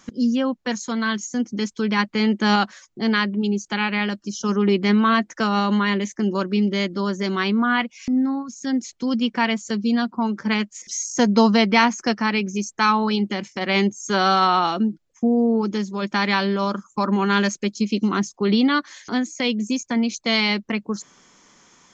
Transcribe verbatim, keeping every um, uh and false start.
Eu personal sunt destul de atentă în administrarea lăptișorului de matcă, mai ales când vorbim de doze mai mari. Nu sunt studii care să vină concret să dovedească că ar exista o interferență cu dezvoltarea lor hormonală specific masculină, însă există niște precursori